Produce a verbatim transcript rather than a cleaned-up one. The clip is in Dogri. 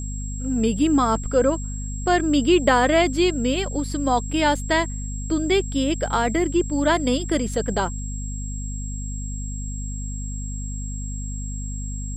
मिगी माफ करो, पर मिगी डर ऐ जे में उस मौके आस्तै तुं'दे केक आर्डर गी पूरा नेईं करी सकदा।